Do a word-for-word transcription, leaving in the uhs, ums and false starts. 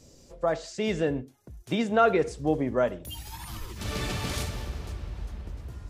fresh season, these Nuggets will be ready.